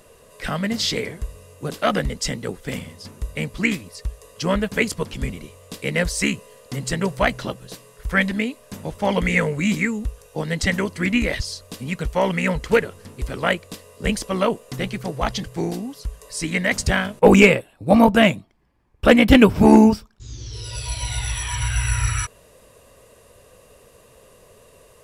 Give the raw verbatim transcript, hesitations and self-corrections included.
comment and share with other Nintendo fans. And please, join the Facebook community, N F C, Nintendo Fight Clubbers. Friend me or follow me on Wii U or Nintendo three D S. And you can follow me on Twitter if you like. Links below. Thank you for watching, fools. See you next time. Oh yeah, one more thing. Play Nintendo, fools.